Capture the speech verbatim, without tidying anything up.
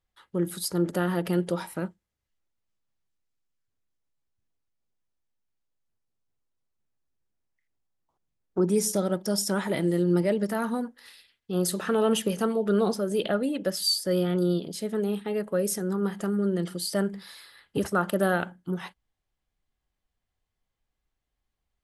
والفستان بتاعها كان تحفة. ودي استغربتها الصراحة لأن المجال بتاعهم يعني سبحان الله مش بيهتموا بالنقطة دي قوي، بس يعني شايفة ان هي حاجة كويسة ان هم اهتموا ان الفستان يطلع كده